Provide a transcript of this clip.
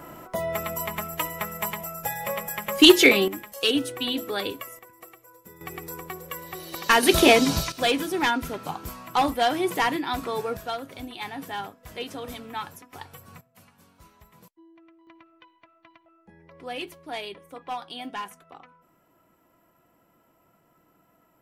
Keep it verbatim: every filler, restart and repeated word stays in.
Featuring H B Blades. As a kid, Blades was around football. Although his dad and uncle were both in the N F L, they told him not to play. Blades played football and basketball.